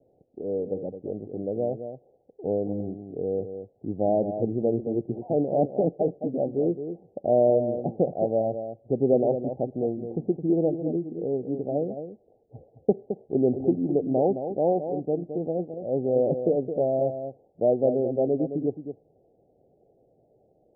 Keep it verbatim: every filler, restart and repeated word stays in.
äh, da gab es die ein bisschen länger. Und äh, die war, die konnte ich immer nicht so richtig einordnen, als ich da will. Ähm, aber ich hatte dann auch die passenden Kuscheltiere natürlich, äh, die drei. Und dann Pulli mit Maus drauf und sonst sowas. Also, es war, war, war, eine, war eine richtige